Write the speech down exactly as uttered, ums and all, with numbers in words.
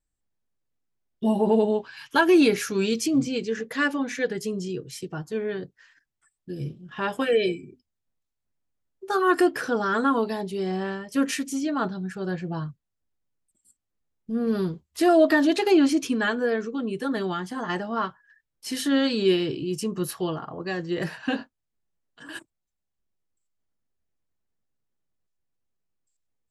哦，那个也属于竞技，就是开放式的竞技游戏吧，就是对，还会那个可难了，我感觉就吃鸡嘛，他们说的是吧？嗯，就我感觉这个游戏挺难的，如果你都能玩下来的话，其实也已经不错了，我感觉。